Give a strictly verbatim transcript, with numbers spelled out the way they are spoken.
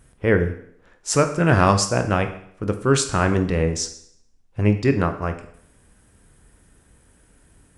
Harry slept in a house that night for the first time in days, and he did not like it.